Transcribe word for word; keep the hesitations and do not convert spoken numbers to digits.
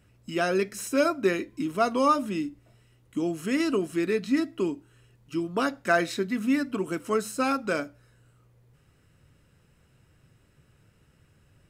e Alexander Ivanov, que ouviram o veredito de uma caixa de vidro reforçada.